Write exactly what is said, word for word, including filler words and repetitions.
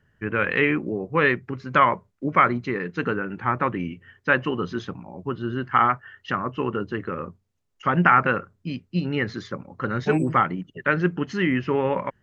觉得，哎，我会不知道，无法理解这个人他到底在做的是什么，或者是他想要做的这个传达的意意念是什么，可能是无法理解，嗯、但是不至于说